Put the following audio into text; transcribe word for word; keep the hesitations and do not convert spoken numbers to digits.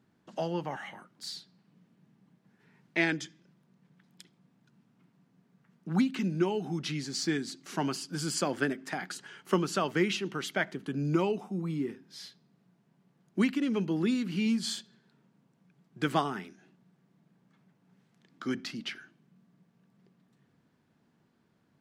all of our hearts. And we can know who Jesus is from a, this is a Salvinic text, from a salvation perspective, to know who he is. We can even believe he's divine, good teacher.